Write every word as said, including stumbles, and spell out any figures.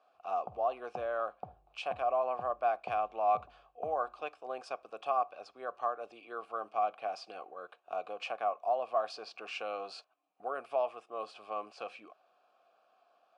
Uh, while you're there, check out all of our back catalog, or click the links up at the top as we are part of the Earworm Podcast Network. Uh, go check out all of our sister shows. We're involved with most of them, so if you